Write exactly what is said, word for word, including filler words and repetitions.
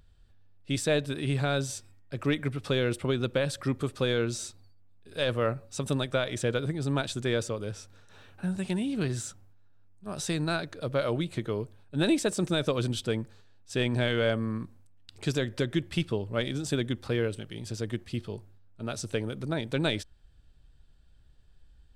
He said that he has a great group of players, probably the best group of players ever, something like that. He said, I think it was in Match of the Day I saw this. And I'm thinking, he was not saying that about a week ago. And then he said something I thought was interesting, saying how, um, because they're, they're good people, right? He doesn't say they're good players maybe, he says they're good people. And that's the thing, that they're nice. They're nice.